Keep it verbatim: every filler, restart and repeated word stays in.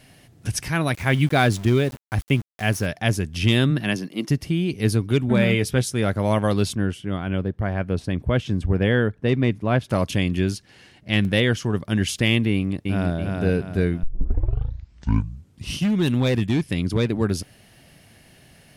that's kind of like how you guys do it. I think as a as a gym and as an entity is a good way, mm-hmm. especially like a lot of our listeners, you know, I know they probably have those same questions where they're they've made lifestyle changes and they are sort of understanding uh, the the human way to do things, the way that we're designed.